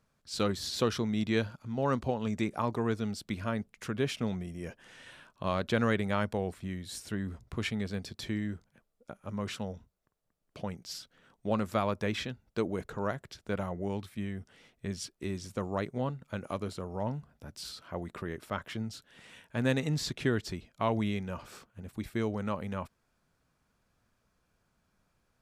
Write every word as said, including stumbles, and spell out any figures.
So social media, and more importantly, the algorithms behind traditional media are generating eyeball views through pushing us into two emotional points. One of validation, that we're correct, that our worldview is is the right one and others are wrong. That's how we create factions. And then insecurity. Are we enough? And if we feel we're not enough,